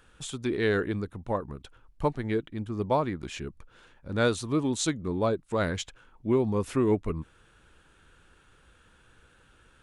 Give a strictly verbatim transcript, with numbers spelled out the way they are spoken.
blasted the air in the compartment, pumping it into the body of the ship, and as the little signal light flashed, Wilma threw open